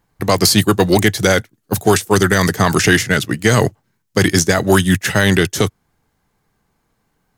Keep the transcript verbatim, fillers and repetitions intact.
about the secret, but we'll get to that, of course, further down the conversation as we go. But is that where you kind of took